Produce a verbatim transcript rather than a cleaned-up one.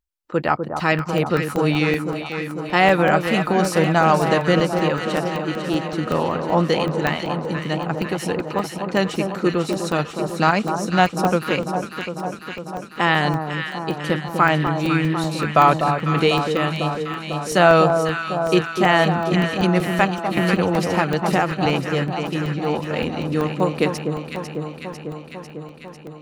put up a timetable for you. However, I think also now with the ability of ChatGPT to go on, on the internet, internet, I think also it potentially could also search for flights and that sort of thing. And it can find reviews about accommodation. So it can, in, in effect, you can almost have a travel agent in your, in your pocket.